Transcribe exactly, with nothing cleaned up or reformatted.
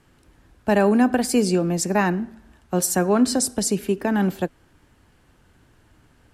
Per a una precisió més gran, els segons s'especifiquen en fraccions.